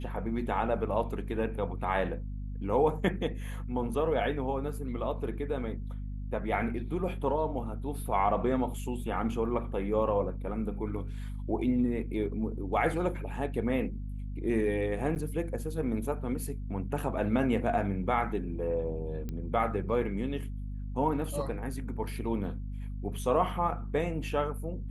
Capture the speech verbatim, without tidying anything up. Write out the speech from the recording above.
يا حبيبي تعالى بالقطر كده اركب وتعالى. اللي هو منظره يا عيني وهو نازل من القطر كده ما... ي- طب يعني ادوا له احترام وهاتوه في عربيه مخصوص يا عم، مش هقول لك طياره ولا الكلام ده كله. وان وعايز اقول لك على حاجه كمان. إيه، هانز فليك اساسا من ساعه ما مسك منتخب المانيا بقى من بعد ال- من بعد بايرن ميونخ، هو نفسه اه. كان عايز يجي برشلونه. وبصراحه باين شغفه